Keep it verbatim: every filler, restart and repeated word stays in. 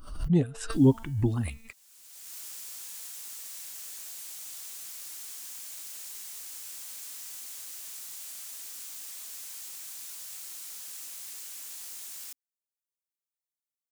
Smith looked blank.